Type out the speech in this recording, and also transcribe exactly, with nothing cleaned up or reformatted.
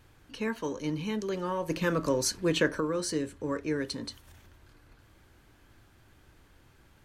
Careful in handling all the chemicals which are corrosive or irritant.